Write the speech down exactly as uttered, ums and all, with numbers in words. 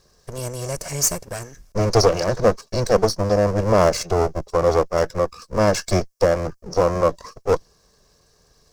Milyen élethelyzetben? Mint az anyáknak? Inkább azt mondanám, hogy más dolguk van az apáknak. Másképpen vannak ott.